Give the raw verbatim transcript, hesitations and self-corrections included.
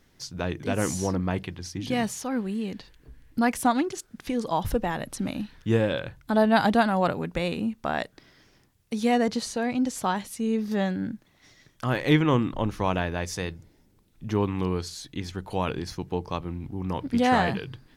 They they it's, don't want to make a decision. Yeah, so weird. Like something just feels off about it to me. Yeah. I don't know. I don't know what it would be, but yeah, they're just so indecisive. And I, even on, on Friday, they said Jordan Lewis is required at this football club and will not be yeah. traded.